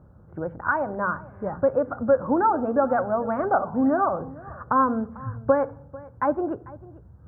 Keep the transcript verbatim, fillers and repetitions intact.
situation. I am not. Yeah. But if, but who knows? Maybe I'll get real Rambo. Who knows? Um, but I think. It,